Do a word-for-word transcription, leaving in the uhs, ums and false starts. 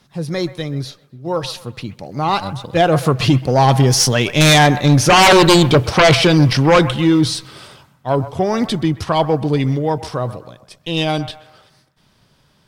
has made things worse for people, not Absolutely. better for people, obviously. And anxiety, depression, drug use are going to be probably more prevalent. And